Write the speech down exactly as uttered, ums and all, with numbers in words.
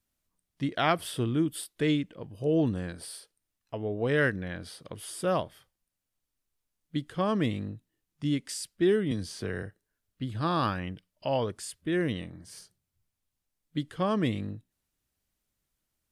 the absolute state of wholeness, of awareness, of self, becoming the experiencer behind all experience, becoming